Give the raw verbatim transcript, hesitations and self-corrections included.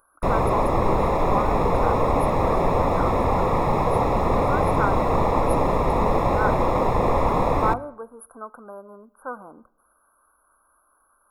With his kennel companion Trohind.